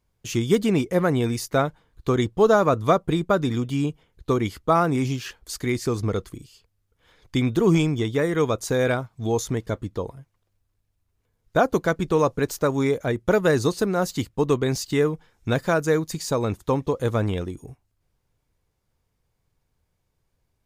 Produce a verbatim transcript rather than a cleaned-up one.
že jediný evanjelista, ktorý podáva dva prípady ľudí, ktorých Pán Ježiš vzkriesil z mŕtvych. Tým druhým je Jairova dcéra v ôsmej kapitole. Táto kapitola predstavuje aj prvé z osemnástich podobenstiev, nachádzajúcich sa len v tomto evanjeliu.